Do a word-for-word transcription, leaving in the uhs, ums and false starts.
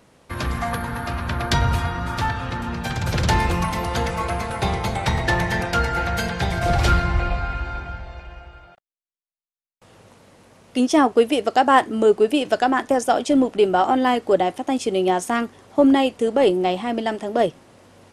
Kính chào quý vị và các bạn, mời quý vị và các bạn theo dõi chuyên mục điểm báo online của Đài Phát thanh Truyền hình Hà Giang hôm nay thứ Bảy ngày hai mươi lăm tháng bảy.